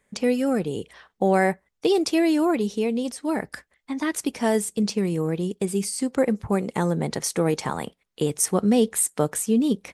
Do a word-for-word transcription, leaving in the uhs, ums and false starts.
interiority, or the interiority here needs work. And that's because interiority is a super important element of storytelling. It's what makes books unique.